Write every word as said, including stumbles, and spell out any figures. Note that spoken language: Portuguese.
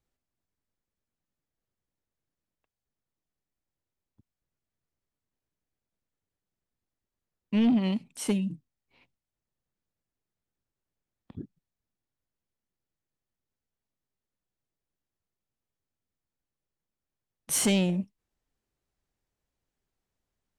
Uhum, sim. Sim.